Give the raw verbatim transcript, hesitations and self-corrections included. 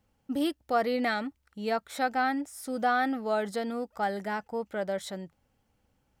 भिक परिणाम, यक्षगान, सुदान वर्जुनु कलगाको प्रदर्शन